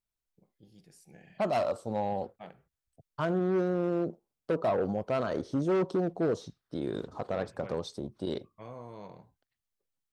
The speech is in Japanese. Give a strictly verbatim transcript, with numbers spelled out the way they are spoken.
いいですね。ただ、その、はい、担任とかを持たない非常勤講師っていう働き方をしていて、はい、あ